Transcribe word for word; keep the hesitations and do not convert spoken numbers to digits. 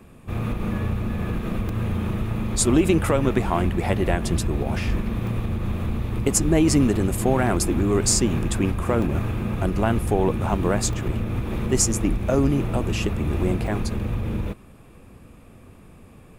So leaving Cromer behind, we headed out into the Wash. It's amazing that in the four hours that we were at sea between Cromer and landfall at the Humber Estuary, this is the only other shipping that we encountered.